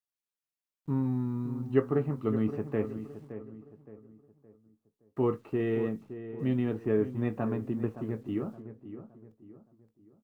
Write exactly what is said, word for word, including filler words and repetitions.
Mm, yo, por ejemplo, no hice tesis porque mi universidad es netamente investigativa